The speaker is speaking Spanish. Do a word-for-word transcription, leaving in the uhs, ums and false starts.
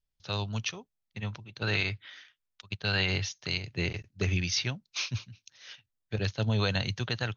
gustado mucho. Tiene un poquito de, un poquito de este, de, de división, pero está muy buena. ¿Y tú qué tal?